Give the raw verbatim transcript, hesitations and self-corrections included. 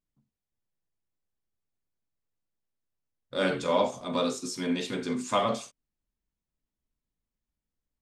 Äh, doch, aber das ist mir nicht mit dem Fahrrad.